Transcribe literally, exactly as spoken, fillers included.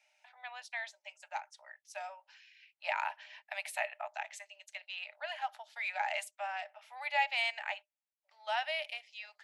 from your listeners and things of that sort. So yeah, I'm excited about that because I think it's going to be really helpful for you guys. But before we dive in, I love it if you